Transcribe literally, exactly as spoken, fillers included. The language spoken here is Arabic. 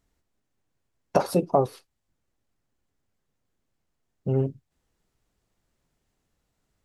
تحصيل حاصل. مم.